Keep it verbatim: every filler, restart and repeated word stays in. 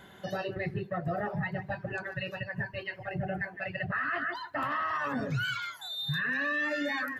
Kembali resiko dorong hajamkan ke belakang, terima dengan santainya kembali sodorkan kembali ke depan. Tor. Hayang